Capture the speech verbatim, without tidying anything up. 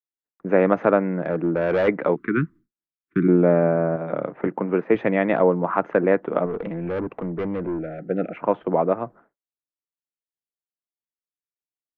زي مثلا الراج او كده، في ال في الكونفرسيشن يعني، او المحادثه اللي هي بتبقى يعني اللي هي بتكون بين ال... بين الاشخاص وبعضها.